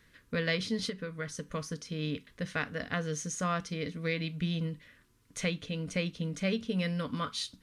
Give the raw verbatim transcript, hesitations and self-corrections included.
relationship of reciprocity, the fact that as a society it's really been taking, taking, taking and not much